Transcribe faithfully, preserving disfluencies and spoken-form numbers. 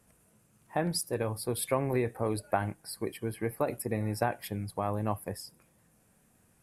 Hempstead also strongly opposed banks, which was reflected in his actions while in office.